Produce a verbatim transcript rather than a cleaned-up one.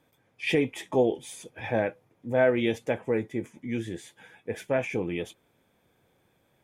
Shaped goats had various decorative uses, especially as